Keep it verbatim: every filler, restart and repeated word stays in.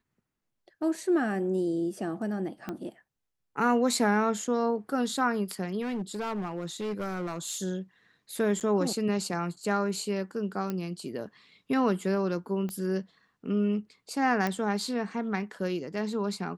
哦，是吗？你想换到哪个行业？啊，我想要说更上一层，因为你知道吗，我是一个老师，所以说我哦，现在想要教一些更高年级的，因为我觉得我的工资，嗯，现在来说还是还蛮可以的，但是我想要